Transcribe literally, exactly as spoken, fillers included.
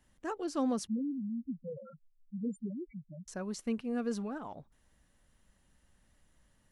That was almost more than a year ago. This young I was thinking of as well.